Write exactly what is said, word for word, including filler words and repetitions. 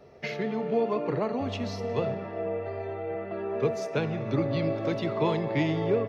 Любого пророчества, тот станет другим, кто тихонько ее